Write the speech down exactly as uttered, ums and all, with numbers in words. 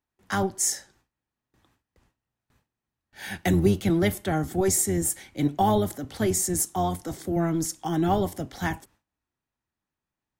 out. And we can lift our voices in all of the places, all of the forums, on all of the platforms